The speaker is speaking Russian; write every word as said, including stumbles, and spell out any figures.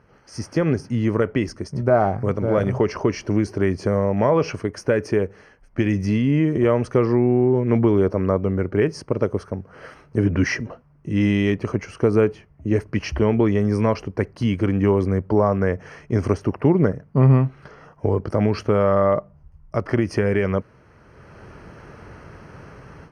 системность и европейскость. Да, в этом да. плане хочет, хочет выстроить Малышев. И, кстати, впереди, я вам скажу, ну, был я там на одном мероприятии спартаковском ведущим. И я тебе хочу сказать, я впечатлен был, я не знал, что такие грандиозные планы инфраструктурные. Угу. Вот, потому что открытие арены